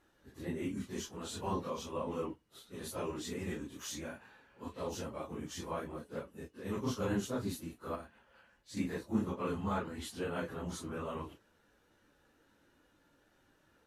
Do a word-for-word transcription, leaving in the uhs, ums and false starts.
että ei yhteiskunnassa valtaosalla ole ollut edes taloudellisia edellytyksiä ottaa useampaa kuin yksi vaimo. Että, että en ole koskaan nähnyt statistiikkaa siitä, että kuinka paljon maailmanhistorian aikana muslimeilla on ollut